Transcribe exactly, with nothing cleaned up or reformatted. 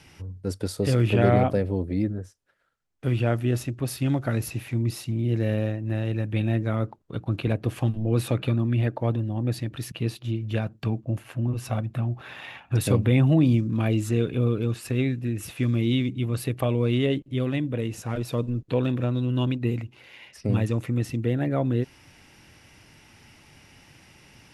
das pessoas que Eu poderiam já, estar envolvidas. eu já vi assim por cima, cara, esse filme sim, ele é, né, ele é bem legal, é com aquele ator famoso, só que eu não me recordo o nome, eu sempre esqueço de, de ator, confundo, sabe? Então, eu sou Sim. bem ruim, mas eu, eu, eu sei desse filme aí, e você falou aí, e eu lembrei, sabe? Só não tô lembrando do nome dele, Sim. mas é um filme assim bem legal mesmo.